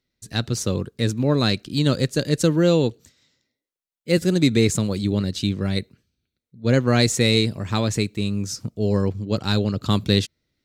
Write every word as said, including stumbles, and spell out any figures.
episode is more like, you know, it's a it's a real, it's going to be based on what you want to achieve, right? Whatever I say or how I say things or what I want to accomplish,